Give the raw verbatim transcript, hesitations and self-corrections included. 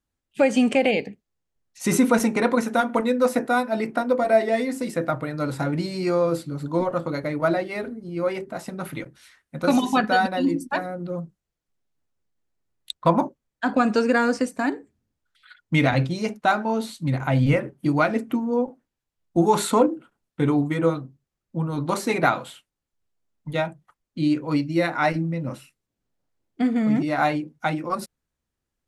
Fue sin querer. Sí, sí, fue sin querer porque se estaban poniendo, se estaban alistando para ya irse y se estaban poniendo los abrigos, los gorros, porque acá igual ayer y hoy está haciendo frío. ¿Cómo a Entonces se cuántos estaban grados están? alistando. ¿Cómo? ¿A cuántos grados están? Mira, aquí estamos, mira, ayer igual estuvo, hubo sol, pero hubieron unos doce grados, ¿ya? Y hoy día hay menos. Hoy Ujú. día hay, hay once.